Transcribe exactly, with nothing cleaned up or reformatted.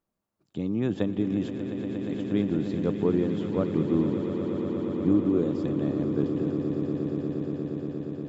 Can you scientists explain to the Singaporeans what to do? You do as an ambassador.